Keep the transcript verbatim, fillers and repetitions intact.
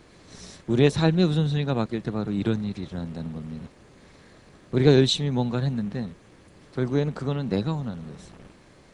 우리의 삶의 우선순위가 바뀔 때 바로 이런 일이 일어난다는 겁니다. 우리가 열심히 뭔가를 했는데 결국에는 그거는 내가 원하는 거였어요.